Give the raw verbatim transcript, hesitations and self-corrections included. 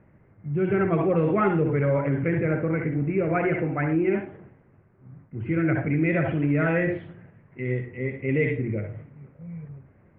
yo ya no me acuerdo cuándo, pero enfrente de la torre ejecutiva varias compañías pusieron las primeras unidades eh, eh, eléctricas.